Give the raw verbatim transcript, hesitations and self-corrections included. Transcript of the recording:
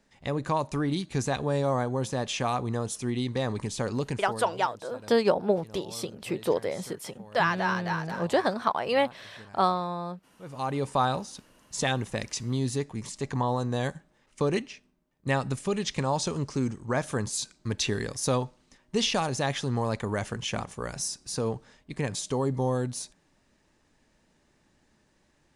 And we call it three D because that way, all right, where's that shot? We know it's three D. Bam, we can start looking for it. 比较重要的，就是有目的性去做这件事情。对啊，对啊，对啊，对啊，我觉得很好啊，因为呃 ，we have audio files, sound effects, music. We can stick them all in there. Footage. Now the footage can also include reference material. So this shot is actually more like a reference shot for us. So you can have storyboards.